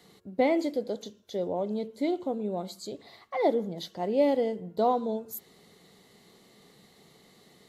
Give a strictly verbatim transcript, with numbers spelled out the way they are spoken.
Będzie to dotyczyło nie tylko miłości, ale również kariery, domu,